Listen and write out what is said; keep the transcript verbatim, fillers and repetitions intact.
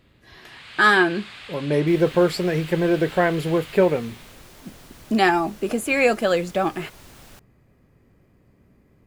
Um, or maybe the person that he committed the crimes with killed him. No, because serial killers don't